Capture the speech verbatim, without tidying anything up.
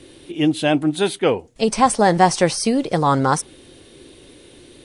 In San Francisco, a Tesla investor sued Elon Musk